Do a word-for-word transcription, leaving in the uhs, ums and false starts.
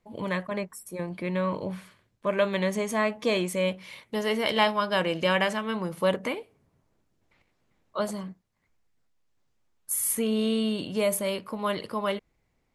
una conexión que uno, uf, por lo menos esa que dice, no sé, si la de Juan Gabriel de Abrázame muy fuerte. O sea, sí, y ese como el, como el